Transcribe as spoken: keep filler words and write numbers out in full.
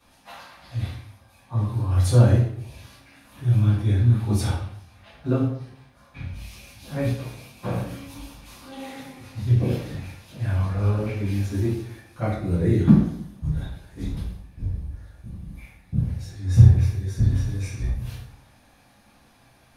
अर्को घर छ है त्यो माथि हेर्नु को छ ल यहाँबाट यसरी काटको घर है यो यसरी यसरी यसरी यसरी यसरी